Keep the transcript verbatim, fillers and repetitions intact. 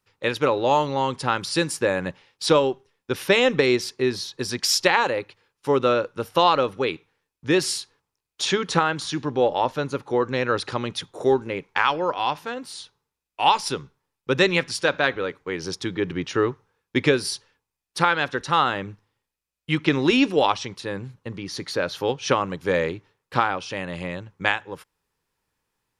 And it's been a long, long time since then. So the fan base is is ecstatic for the the thought of, wait, this two-time Super Bowl offensive coordinator is coming to coordinate our offense? Awesome. But then you have to step back and be like, wait, is this too good to be true? Because time after time, you can leave Washington and be successful. Sean McVay, Kyle Shanahan, Matt LaFleur.